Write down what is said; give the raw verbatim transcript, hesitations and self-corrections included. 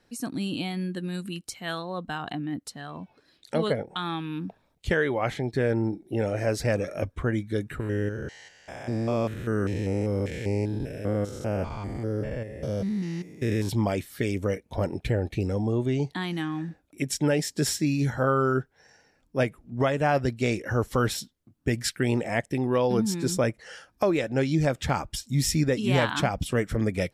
recently in the movie Till about Emmett Till. Okay. Was, um, Kerry Washington, you know, has had a, a pretty good career. I love her. It is my favorite Quentin Tarantino movie. I know. It's nice to see her, like, right out of the gate, her first big screen acting role. Mm-hmm. It's just like, oh, yeah, no, you have chops. You see that you yeah. have chops right from the get.